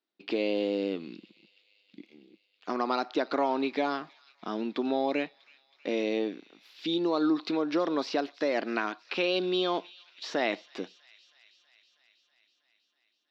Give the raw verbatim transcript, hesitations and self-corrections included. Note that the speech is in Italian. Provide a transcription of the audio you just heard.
che ha una malattia cronica, ha un tumore, e fino all'ultimo giorno si alterna chemio set.